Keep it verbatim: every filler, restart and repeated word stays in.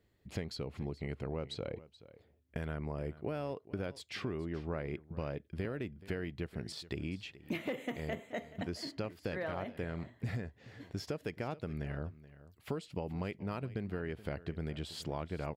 think so from looking at their website. And I'm like, well, that's true, you're right, but they're at a very different stage. And the stuff that really? got them, the stuff that got them there, first of all, might not have been very effective, and they just slogged it out